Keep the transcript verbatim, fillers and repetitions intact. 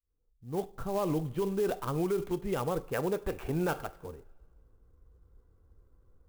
নখ খাওয়া লোকজনদের আঙুলের প্রতি আমার কেমন একটা ঘেন্না কাজ করে।